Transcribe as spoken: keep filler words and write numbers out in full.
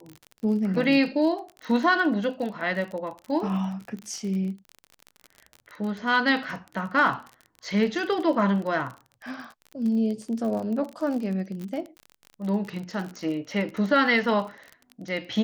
좋은 생각이다. 그리고 부산은 무조건 가야 될 것 같고, 아, 그치. 부산을 갔다가 제주도도 가는 거야. 언니 진짜 완벽한 계획인데? 너무 괜찮지. 제 부산에서 이제 비